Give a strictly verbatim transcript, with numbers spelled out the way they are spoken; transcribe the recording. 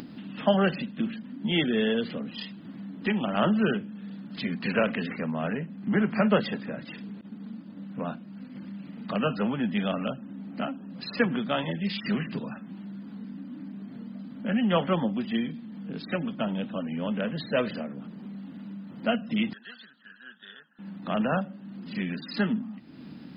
성라시 두 니베 소리시 띵만한지 지금 대답게 그 말이 매일 판단해야지 봐 가다 전문이 네가나 다 시험 강의에 쉬울도 와 아니 녀도 먹지 시험 강의에 더는 용다를 서비스하러 다 뒤에 가다 지금